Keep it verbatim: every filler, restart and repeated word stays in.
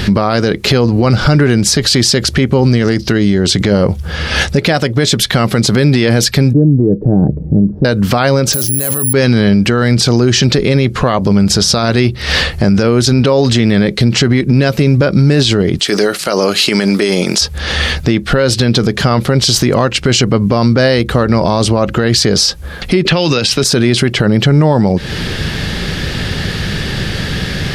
by that it killed one hundred sixty-six people nearly three years ago. The Catholic Bishops' Conference of India has condemned the attack and said violence has never been an enduring solution to any problem in society, and those indulging in it contribute nothing but misery to their fellow human beings. The president of the conference is the Archbishop of Bombay, Cardinal Oswald Gracias. He told us the city is returning to normal.